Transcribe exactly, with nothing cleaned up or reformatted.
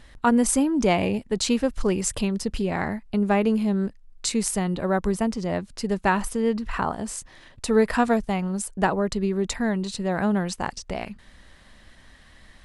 On the same day, the chief of police came to Pierre, inviting him to send a representative to the Faceted Palace to recover things that were to be returned to their owners that day.